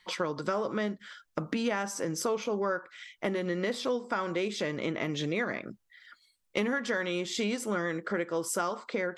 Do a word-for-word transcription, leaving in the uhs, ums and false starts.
cultural development, a B S in social work, and an initial foundation in engineering. In her journey, she's learned critical self-care